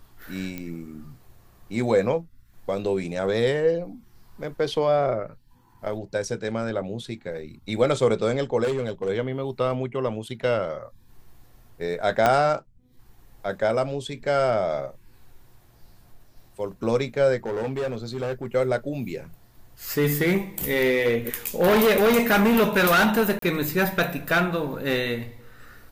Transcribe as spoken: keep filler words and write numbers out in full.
Y, y bueno, cuando vine a ver, me empezó a, a gustar ese tema de la música. Y, y bueno, sobre todo en el colegio. En el colegio a mí me gustaba mucho la música. eh, acá, acá la música folclórica de Colombia, no sé si la has escuchado, es la cumbia. Sí, sí. Eh, oye, oye Camilo, pero antes de que me sigas platicando, eh,